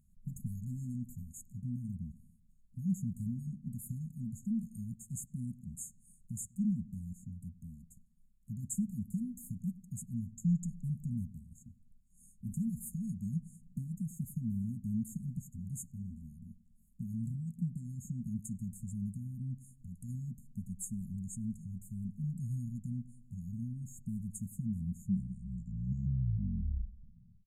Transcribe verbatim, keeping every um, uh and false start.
Verkleidung Minecraft überleben. Reifenbände überfallen eine bestimmte Art des Betens, das Gummibärchengebet. Dabei zieht ein Kind verdeckt aus einer Tüte ein Gummibärchen. Und je nach Farbe betet die Familie dann für ein bestimmtes Anliegen. Bei einem roten Bärchen dankt sie Gott für seine Gaben, bei Gelb bittet sie um Gesundheit für einen Angehörigen, bei Orange betet sie für Menschen in einem